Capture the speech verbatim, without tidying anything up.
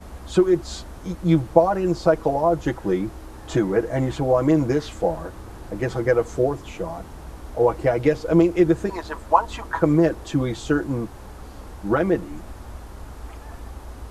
So it's, you've bought in psychologically to it, and you say, well, I'm in this far, I guess I'll get a fourth shot. Oh, okay, I guess, I mean, the thing is, if once you commit to a certain remedy,